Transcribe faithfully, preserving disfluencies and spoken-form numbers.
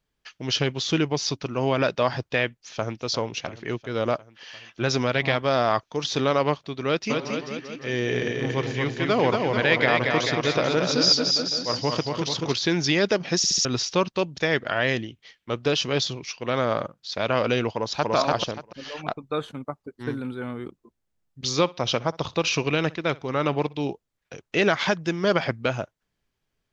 ومش هيبصوا لي بصة اللي هو لا ده واحد تعب في هندسة ومش عارف ايه وكده، لا. لازم اراجع اه. بقى على الكورس اللي انا باخده دلوقتي، اوفر فيو كده، واروح مراجع على كورس الداتا اناليسيس، واروح واخد كورس كورسين زيادة بحيث الستارت اب بتاعي يبقى عالي، ما ابداش بقى شغلانة سعرها قليل وخلاص، حتى عشان حتى لو ما تقدرش من تحت مم. السلم زي ما بيقولوا. بالظبط، عشان حتى اختار شغلانة كده اكون انا برضو الى حد ما بحبها.